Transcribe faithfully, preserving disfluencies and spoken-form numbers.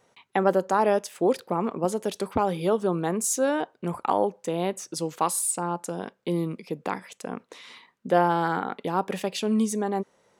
En wat dat daaruit voortkwam, was dat er toch wel heel veel mensen nog altijd zo vastzaten in hun gedachten. Dat ja, perfectionisme en